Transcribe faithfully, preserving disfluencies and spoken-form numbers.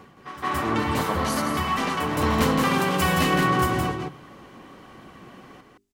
다가왔어.